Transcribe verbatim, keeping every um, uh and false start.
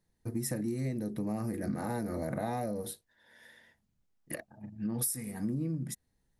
Los vi saliendo, tomados de la mano, agarrados. Ya, no sé, a mí.